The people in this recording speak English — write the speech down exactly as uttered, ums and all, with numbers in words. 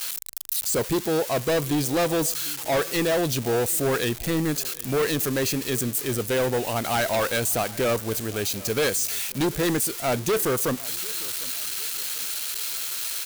So people above these levels are ineligible for a payment. More information is, is available on I R S dot gov with relation to this. New payments uh, differ from